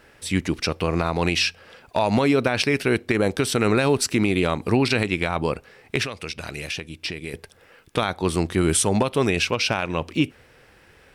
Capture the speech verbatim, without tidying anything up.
YouTube csatornámon is. A mai adás létrejöttében köszönöm Lehocki Miriam, Rózsahegyi Gábor és Lantos Dániel segítségét. Találkozunk jövő szombaton és vasárnap itt